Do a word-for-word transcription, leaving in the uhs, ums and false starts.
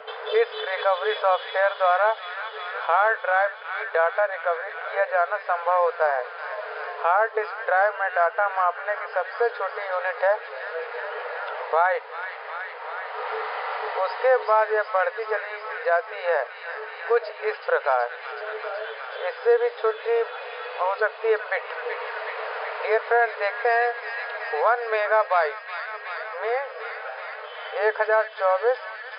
इस recovery software द्वारा hard drive की डाटा रिकवरी किया जाना संभव होता है। हार्ड डिस्क ड्राइव में डाटा मापने की सबसे छोटी यूनिट है बाइट। उसके बाद यह बढ़ती चली जाती है कुछ इस प्रकार। इससे भी छोटी हो सकती है बिट। डियर फ्रेंड, देखते हैं वन मेगाबाइट में एक हजार चौबीस